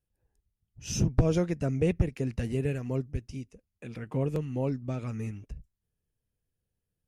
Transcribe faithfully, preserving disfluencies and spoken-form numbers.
Suposo que també perquè el taller era molt petit, el recordo molt vagament.